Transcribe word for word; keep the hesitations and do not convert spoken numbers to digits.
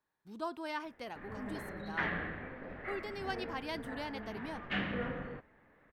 묻어둬야 할 때라고 강조했습니다. 홀든 의원이 발의한 조례안에 따르면